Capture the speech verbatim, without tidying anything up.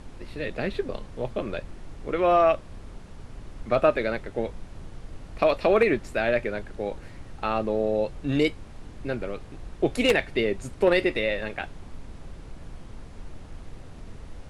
しない大丈夫なのわかんない。俺は、バターというかなんかこう、た倒れるって言ったらあれだけどなんかこう、あのー、ね、なんだろう、起きれなくてずっと寝てて、なんか、